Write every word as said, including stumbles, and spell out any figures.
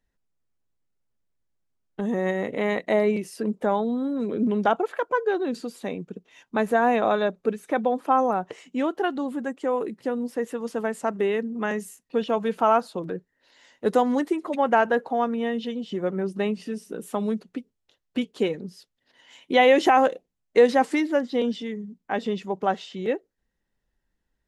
É, é, é isso. Então, não dá para ficar pagando isso sempre. Mas, ai, olha, por isso que é bom falar. E outra dúvida que eu, que eu não sei se você vai saber, mas que eu já ouvi falar sobre. Eu estou muito incomodada com a minha gengiva. Meus dentes são muito pe- pequenos. E aí eu já, eu já fiz a gengi, a gengivoplastia.